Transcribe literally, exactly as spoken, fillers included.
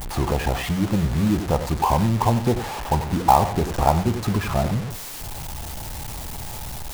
zu recherchieren, wie es dazu kommen konnte und die Art des Brandes zu beschreiben?